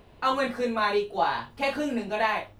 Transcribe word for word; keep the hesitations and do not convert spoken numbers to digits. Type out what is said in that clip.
เอาเงินคืนมาดีกว่าแค่ครึ่งหนึ่งก็ได้